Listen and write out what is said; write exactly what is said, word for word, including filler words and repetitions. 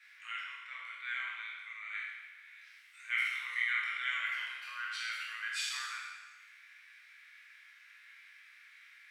I looked up and down, and when I, after looking up and down a couple times after I started,